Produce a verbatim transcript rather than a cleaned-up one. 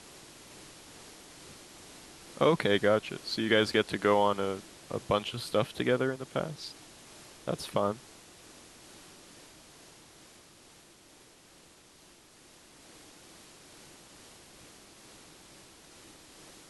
Okay, gotcha. So you guys get to go on a, a bunch of stuff together in the past? That's fun.